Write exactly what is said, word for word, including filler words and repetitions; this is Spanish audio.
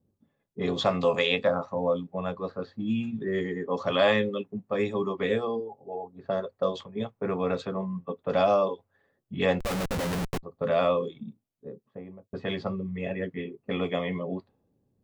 eh, usando becas o alguna cosa así, eh, ojalá en algún país europeo o quizás en Estados Unidos, pero por hacer un doctorado y eventualmente también un doctorado y eh, seguirme especializando en mi área, que, que es lo que a mí me gusta.